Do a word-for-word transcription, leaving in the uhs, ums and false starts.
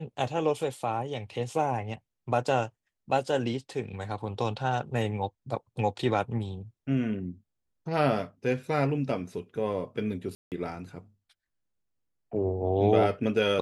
อ่าถ้ารถไฟฟ้าอย่าง Tesla อย่างเงี้ยบัสจะบัสจะ lease ถึงไหมครับคุณต้นถ้าในงบแบบงบที่บัสมีอืมถ้าเทสลารุ่นต่ำสุดก็เป็นหนึ่งจุดสี่ล้านครับโอ้โหคุณบาทมันจะ